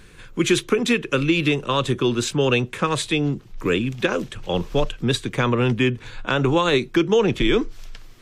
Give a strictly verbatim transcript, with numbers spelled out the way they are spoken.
which has printed a leading article this morning casting grave doubt on what Mr Cameron did and why. Good morning to you.